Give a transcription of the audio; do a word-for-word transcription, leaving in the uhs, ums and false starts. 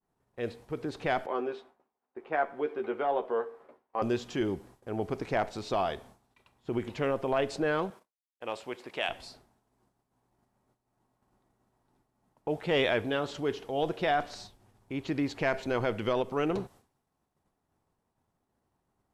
and put this cap on this, the cap with the developer on this tube, and we'll put the caps aside. So we can turn out the lights now, and I'll switch the caps. Okay, I've now switched all the caps. Each of these caps now have developer in them.